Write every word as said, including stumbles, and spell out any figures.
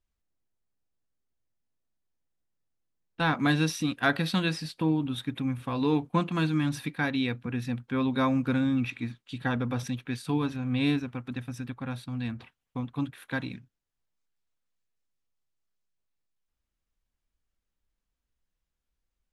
Tá, mas assim, a questão desses toldos que tu me falou, quanto mais ou menos ficaria, por exemplo, para eu alugar um grande que, que caiba bastante pessoas, a mesa, para poder fazer decoração dentro? Quanto, quanto que ficaria?